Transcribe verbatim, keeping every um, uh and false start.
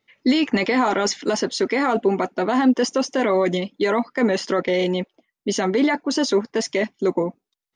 Liigne keharasv laseb su kehal pumbata vähem testosterooni ja rohkem östrogeeni, mis on viljakuse suhtes kehv lugu.